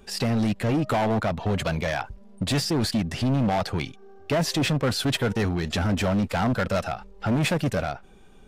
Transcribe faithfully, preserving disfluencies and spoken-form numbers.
Stanley कई कावों का भोज बन गया, जिससे उसकी धीमी मौत हुई। गैस स्टेशन पर स्विच करते हुए जहां जॉनी काम करता था, हमेशा की तरह